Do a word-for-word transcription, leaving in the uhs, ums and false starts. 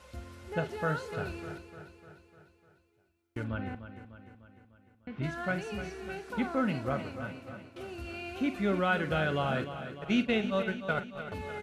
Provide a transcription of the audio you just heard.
The first step. Your money, money, money, money, money. These prices, you're burning rubber, right? Keep your ride or die alive at ebay motors dot com.